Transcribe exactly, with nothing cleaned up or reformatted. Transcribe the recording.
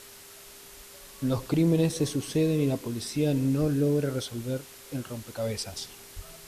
Los crímenes se suceden y la policía no logra resolver el rompecabezas.